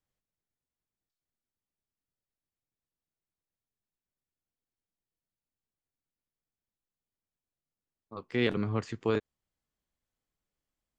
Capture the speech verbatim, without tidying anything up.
Ok, a lo mejor sí puede.